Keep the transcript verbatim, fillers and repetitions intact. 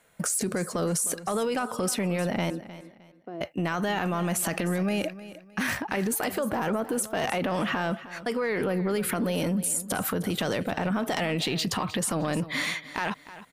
super close, although we got closer near the end. But now that I'm on my second roommate, I just, I feel bad about this, but I don't have, like, we're like really friendly and stuff with each other, but I don't have the energy to talk to someone at